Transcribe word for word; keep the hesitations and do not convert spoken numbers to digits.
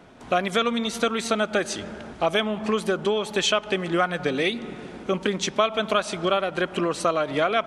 La nivelul Ministerului Sănătății avem un plus de două sute șapte milioane de lei, în principal pentru asigurarea drepturilor salariale,